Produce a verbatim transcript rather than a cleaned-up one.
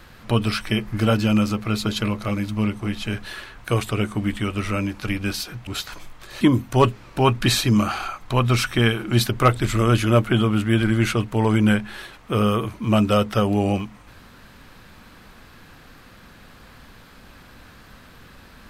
podrške građana za predstojeće lokalne izbore koji će, kao što rekao, biti održani tridesetog avgusta. Tim pod, potpisima podrške vi ste praktično već unaprijed obezbijedili više od polovine e, mandata u ovom